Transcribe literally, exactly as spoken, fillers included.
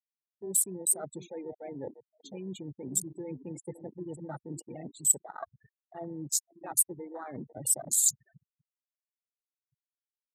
forcing yourself to show your brain that changing things and doing things differently is nothing to be anxious about. And that's the rewiring process.